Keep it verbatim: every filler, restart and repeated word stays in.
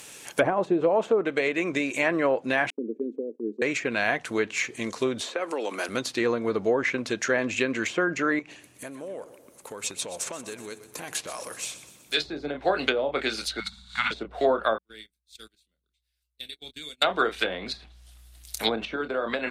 The House is also debating the annual National Defense Authorization Act, which includes several amendments dealing with abortion to transgender surgery and more. Of course, it's all funded with tax dollars. This is an important bill because it's going to support our brave service members. And it will do a number of things. It will ensure that our men and